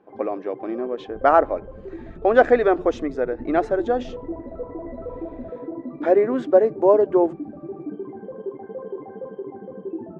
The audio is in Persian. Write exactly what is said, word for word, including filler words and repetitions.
غلام ژاپنی نباشه. به هر حال اونجا خیلی بهم خوش میگذره. اینا سر جاش. پریروز برای بار دوم